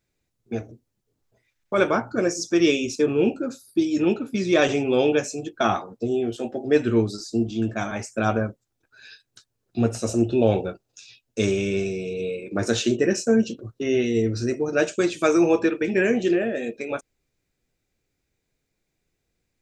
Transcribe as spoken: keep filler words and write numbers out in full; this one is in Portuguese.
Olha, bacana essa experiência. Eu nunca fiz, nunca fiz viagem longa assim de carro. Eu tenho, eu sou um pouco medroso assim de encarar a estrada uma distância muito longa. É, mas achei interessante, porque você tem a oportunidade depois de fazer um roteiro bem grande, né? Tem uma